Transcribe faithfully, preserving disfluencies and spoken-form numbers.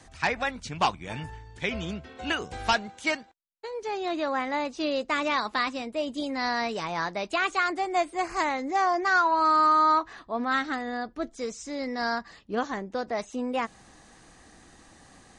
台湾情报员陪您乐翻天。嗯，这悠悠玩乐趣，大家有发现最近呢，瑶瑶的家乡真的是很热闹哦。我们还不只是呢有很多的新亮。